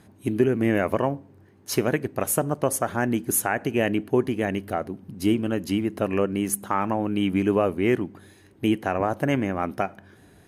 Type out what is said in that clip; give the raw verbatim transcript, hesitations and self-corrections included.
ఇందులో మేమెవరం? చివరికి ప్రసన్నతో సహా నీకు సాటి గాని పోటీ గాని కాదు. జీవన జీవితంలో నీ స్థానం నీ విలువ వేరు. నీ తర్వాతనే మేమంతా.